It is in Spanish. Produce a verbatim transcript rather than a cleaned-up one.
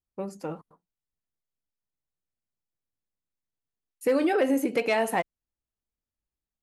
justo. Según yo, a veces sí te quedas ahí